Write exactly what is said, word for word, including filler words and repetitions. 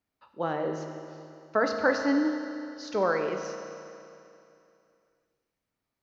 was first person stories